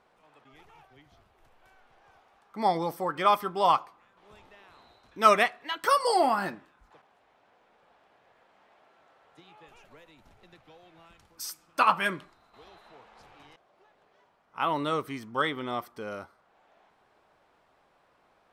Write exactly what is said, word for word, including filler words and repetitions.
Come on, Will Ford, get off your block. No, that, now come on. Stop him. I don't know if he's brave enough to